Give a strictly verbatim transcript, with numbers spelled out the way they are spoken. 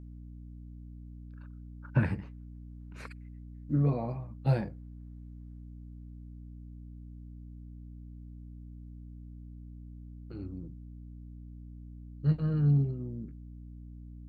はい。うわー、はい。うん。うーん。